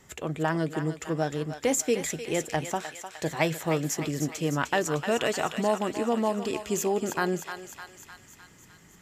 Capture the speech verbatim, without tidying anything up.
und lange genug drüber reden. Deswegen kriegt ihr jetzt einfach drei Folgen zu diesem Thema. Also hört euch auch morgen und übermorgen die Episoden an.